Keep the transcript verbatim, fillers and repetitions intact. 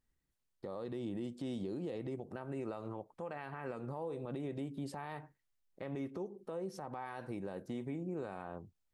Trời ơi, đi đi chi dữ vậy, đi một năm đi lần hoặc tối đa hai lần thôi mà đi đi chi xa. Em đi tuốt tới Sapa thì là chi phí là